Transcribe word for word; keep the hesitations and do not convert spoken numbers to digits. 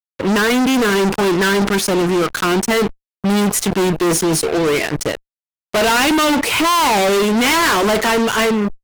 ninety-nine point nine percent of your content needs to be business oriented. But I'm okay now, like I'm, I'm,